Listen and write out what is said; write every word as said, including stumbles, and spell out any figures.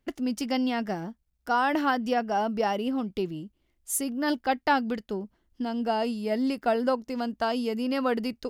North ಮಿಚಿಗನ್ಯಾಗ ಕಾಡ್‌ಹಾದ್ಯಾಗ ಬ್ಯಾರೆ ಹೊಂಟೀವಿ, signal cut ಆಗ್ಬಿಡ್ತು ನಂಗ ಯಲ್ಲಿ ಕಳದೋಗ್ತಿವಂತ ಯದಿನೇ ವಡದಿತ್ತು.